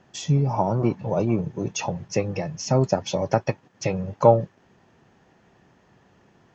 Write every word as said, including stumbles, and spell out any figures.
書刊列委員會從證人收集所得的證供